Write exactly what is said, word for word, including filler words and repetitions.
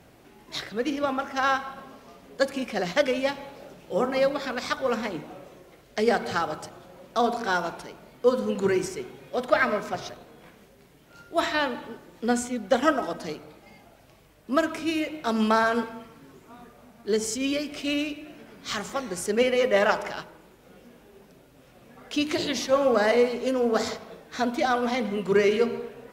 maxkamadihii baa markaa dadkii kala hagaya oranaya waxaan xaq u lahayn ayaa taabatay ood qaadatay ood hunguraysay ood ku camal fashay waxaan nasiib darro noqotay markii ammaan la siiyay kii xarfadda sameynaya dheeraadka ah kii ka xishoon waayay inuu wax hanti aan lahayn hungureeyo